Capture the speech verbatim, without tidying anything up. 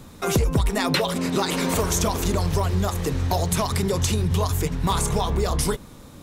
Oh shit, walking that walk like first off, you don't run nothing. All talking, your team bluffing. My squad, we all drink.